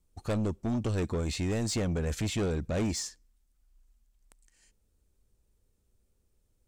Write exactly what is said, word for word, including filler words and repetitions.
buscando puntos de coincidencia en beneficio del país.